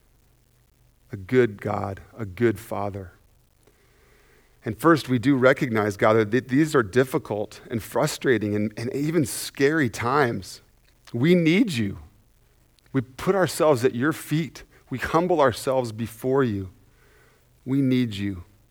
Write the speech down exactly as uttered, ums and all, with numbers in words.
A good God, a good Father. And first, we do recognize, God, that these are difficult and frustrating and, and even scary times. We need you. We put ourselves at your feet. We humble ourselves before you. We need you.